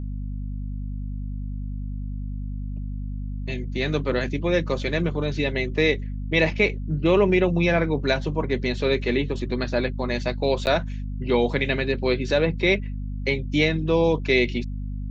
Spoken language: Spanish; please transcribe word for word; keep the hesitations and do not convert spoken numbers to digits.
Entiendo, pero ese tipo de cauciones mejor sencillamente, mira, es que yo lo miro muy a largo plazo porque pienso de que listo, si tú me sales con esa cosa, yo genuinamente puedo decir, ¿sabes qué? Entiendo que quizás